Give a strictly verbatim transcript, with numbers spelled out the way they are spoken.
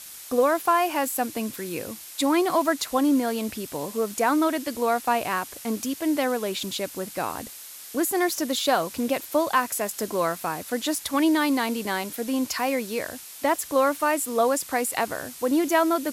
Glorify has something for you. Join over twenty million people who have downloaded the Glorify app and deepened their relationship with God. Listeners to the show can get full access to Glorify for just twenty-nine ninety-nine for the entire year. That's Glorify's lowest price ever when you download the